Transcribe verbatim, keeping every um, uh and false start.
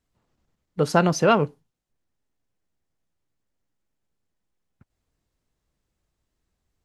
Lozano se va.